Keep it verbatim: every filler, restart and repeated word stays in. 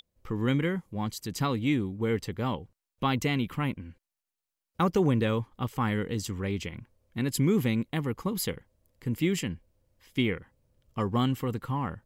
Perimeter Wants to Tell You Where to Go by Danny Crichton. Out the window, a fire is raging, and it's moving ever closer. Confusion, fear, a run for the car.